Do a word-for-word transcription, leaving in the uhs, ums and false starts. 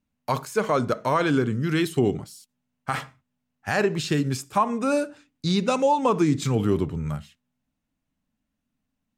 Aksi halde ailelerin yüreği soğumaz. Heh, her bir şeyimiz tamdı, idam olmadığı için oluyordu bunlar.